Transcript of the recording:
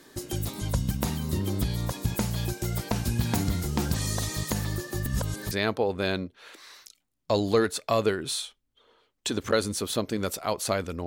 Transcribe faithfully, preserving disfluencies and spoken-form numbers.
Example then alerts others to the presence of something that's outside the norm.